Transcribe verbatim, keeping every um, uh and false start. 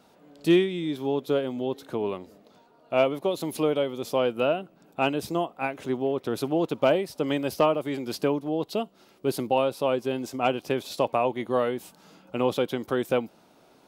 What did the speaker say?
Do you use water in water cooling? Uh, we've got some fluid over the side there, and it's not actually water. It's a water-based. I mean, they started off using distilled water with some biocides in, some additives to stop algae growth, and also to improve them.